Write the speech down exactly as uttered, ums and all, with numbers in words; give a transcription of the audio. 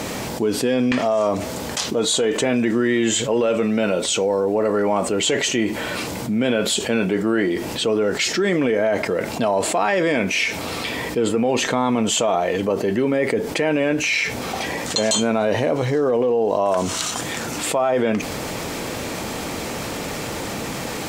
within, uh, let's say, ten degrees, eleven minutes, or whatever you want. They're sixty minutes in a degree, so they're extremely accurate. Now, a five inch is the most common size, but they do make a ten inch, and then I have here a little um, five inch.